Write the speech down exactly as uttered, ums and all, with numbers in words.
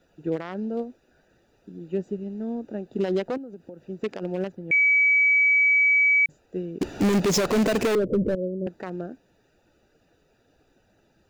llorando. Y yo así de, no, tranquila. Ya cuando se, por fin se calmó la señora, este, me empezó a contar que había comprado una cama